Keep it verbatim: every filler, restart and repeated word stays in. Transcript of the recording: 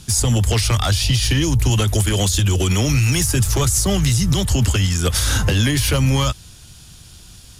Décembre prochain à Chiché autour d'un conférencier de renom, mais cette fois sans visite d'entreprise. Les chamois